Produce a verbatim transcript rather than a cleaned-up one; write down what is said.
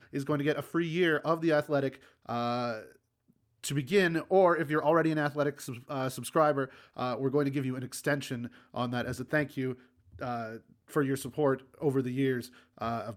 is going to get a free year of The Athletic uh, to begin, or if you're already an Athletic uh, subscriber, uh, we're going to give you an extension on that as a thank you uh, for your support over the years uh, of